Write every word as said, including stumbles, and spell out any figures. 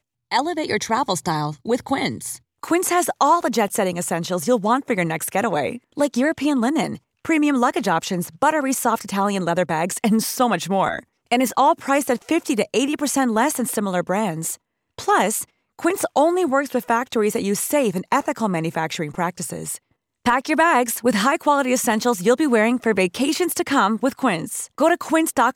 Elevate your travel style with Quince. Quince has all the jet-setting essentials you'll want for your next getaway, like European linen, premium luggage options, buttery soft Italian leather bags, and so much more. And is all priced at fifty to eighty percent less than similar brands. Plus, Quince only works with factories that use safe and ethical manufacturing practices. Pack your bags with high-quality essentials you'll be wearing for vacations to come with Quince. Go to quince dot